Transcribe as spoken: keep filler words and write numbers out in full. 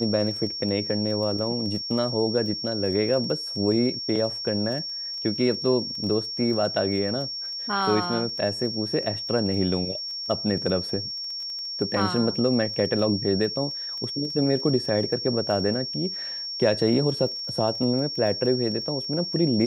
Benefit पे नहीं करने वाला हूँ, जितना होगा जितना लगेगा बस वही पे ऑफ करना है, क्योंकि अब तो दोस्ती की बात आ गई है ना। तो इसमें मैं हाँ पैसे पूसे एक्स्ट्रा नहीं लूंगा अपने तरफ से। तो टेंशन हाँ मतलब मैं कैटलॉग भेज देता हूँ, उसमें से मेरे को डिसाइड करके बता देना कि क्या चाहिए। और साथ साथ में मैं प्लेटर भी भेज देता हूँ, उसमें ना पूरी